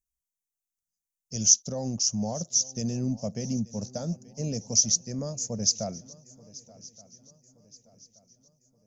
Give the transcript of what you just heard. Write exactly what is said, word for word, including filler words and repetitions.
Els troncs morts tenen un paper important en l'ecosistema forestal.